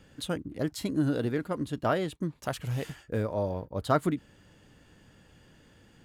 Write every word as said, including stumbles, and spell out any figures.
Så Altinget hedder det. Velkommen til dig, Esben. Tak skal du have. Øh, og, og tak fordi